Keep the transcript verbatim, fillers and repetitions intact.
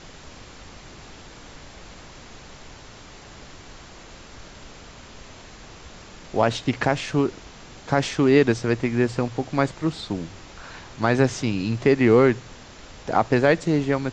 Eu acho que cacho... cachoeira você vai ter que descer um pouco mais pro sul. Mas assim, interior, apesar de ser região